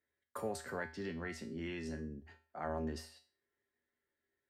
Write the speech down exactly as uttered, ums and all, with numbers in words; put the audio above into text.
course corrected in recent years and are on this